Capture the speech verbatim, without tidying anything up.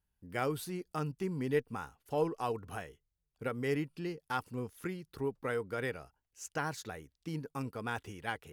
गाउसी अन्तिम मिनेटमा foul out भए र मेरिटले आफ्नो फ्री थ्रो प्रयोग गरेर स्टार्सलाई तिन अङ्कमाथि राखे।